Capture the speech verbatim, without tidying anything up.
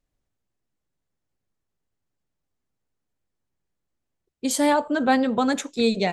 İş hayatında bence bana çok iyi